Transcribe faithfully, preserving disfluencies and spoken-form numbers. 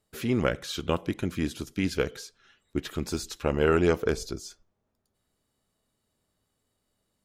Phenwax should not be confused with beeswax, which consists primarily of esters.